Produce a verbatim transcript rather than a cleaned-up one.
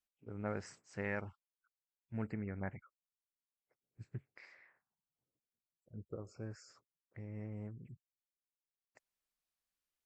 de una vez ser multimillonario. Entonces, eh,